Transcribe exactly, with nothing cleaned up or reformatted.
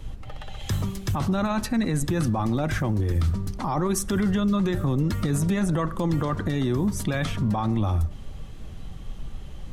আপনারা আছেন এসবিএস বাংলার সঙ্গে। আরও স্টোরির জন্য দেখুন SBS dot com dot A you slash Bangla.